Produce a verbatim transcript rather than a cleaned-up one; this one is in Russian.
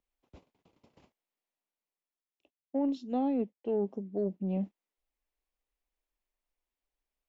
Он знает толк в бубне.